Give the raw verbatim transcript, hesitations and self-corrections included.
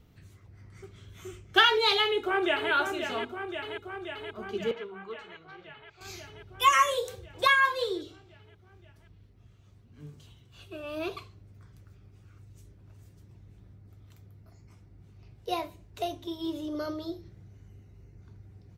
Come here, let me comb your hair. I'll see some. Comb your hair, comb your hair. Okay, J J, we'll go to Nigeria. Daddy! Daddy! Okay. Yes, take it easy, mommy.